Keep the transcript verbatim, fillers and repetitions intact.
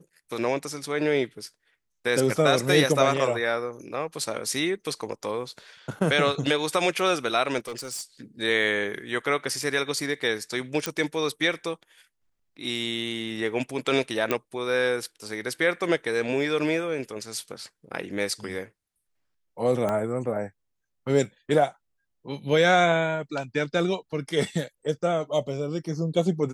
pues no aguantas el sueño y pues te ¿Te gusta despertaste y dormir, ya estabas compañero? rodeado. No, pues así, pues como todos. Pero me gusta mucho desvelarme, entonces eh, yo creo que sí sería algo así de que estoy mucho tiempo despierto y llegó un punto en el que ya no pude des- seguir despierto, me quedé muy dormido, entonces pues ahí me descuidé. All right, all right. Muy bien, mira, voy a plantearte algo porque esta, a pesar de que es un caso hipo-